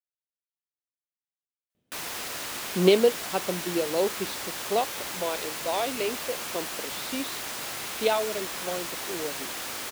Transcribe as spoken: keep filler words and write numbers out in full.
Nimmer hat in biologyske klok mei in deilingte fan presiis fjouwerentweintich oeren.